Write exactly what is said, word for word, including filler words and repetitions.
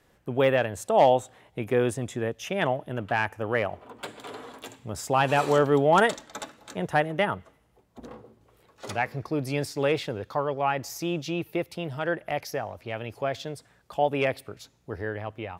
The way that installs, it goes into that channel in the back of the rail. I'm going to slide that wherever we want it and tighten it down. That concludes the installation of the Cargo Glide C G fifteen hundred X L. If you have any questions, call the experts. We're here to help you out.